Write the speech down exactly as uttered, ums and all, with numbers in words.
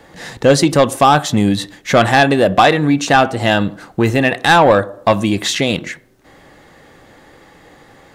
Dusty told Fox News, Sean Hannity, that Biden reached out to him within an hour of the exchange.